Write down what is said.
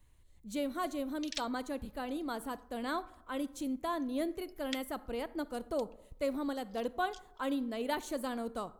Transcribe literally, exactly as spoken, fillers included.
जेव्हा जेव्हा मी कामाच्या ठिकाणी माझा तणाव आणि चिंता नियंत्रित करण्याचा प्रयत्न करतो तेव्हा मला दडपण आणि नैराश्य जाणवतं.